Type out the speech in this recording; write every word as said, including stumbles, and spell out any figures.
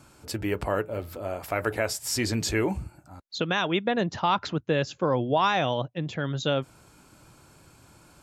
to be a part of uh, Fivercast Season two. So, Matt, we've been in talks with this for a while in terms of